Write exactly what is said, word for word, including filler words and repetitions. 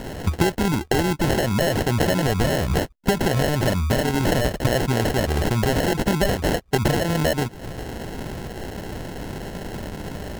Quickly, the eighty percent mass and ten advance. Set the hand and battery fast passing settings and the head prevent. The time that is